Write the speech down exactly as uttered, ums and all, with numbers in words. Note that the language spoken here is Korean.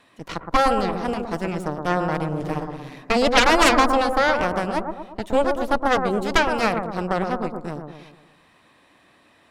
답변을 하는 과정에서 나온 말입니다. 이 발언이 알려지면서 야당은 종북 주사파가 민주당이냐 이렇게 반발을 하고 있고요.